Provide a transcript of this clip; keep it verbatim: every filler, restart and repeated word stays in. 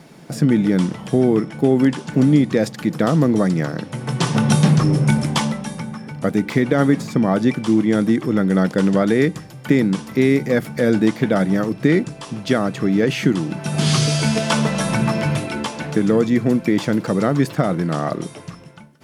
ਦਸ ਮਿਲੀਅਨ ਹੋਰ ਕੋਵਿਡ ਉੱਨੀ ਟੈਸਟ ਕਿੱਟਾਂ ਮੰਗਵਾਈਆਂ ਅਤੇ ਖੇਡਾਂ ਵਿੱਚ ਸਮਾਜਿਕ ਦੂਰੀਆਂ ਦੀ ਉਲੰਘਣਾ ਕਰਨ ਵਾਲੇ ਤਿੰਨ ਏ ਐਫ ਐਲ ਦੇ ਖਿਡਾਰੀਆਂ ਉੱਤੇ ਜਾਂਚ ਹੋਈ ਹੈ ਸ਼ੁਰੂ। ਤੇ ਲੋ ਜੀ ਹੁਣ ਪੇਸ਼ ਹਨ ਖਬਰਾਂ ਵਿਸਥਾਰ ਦੇ ਨਾਲ।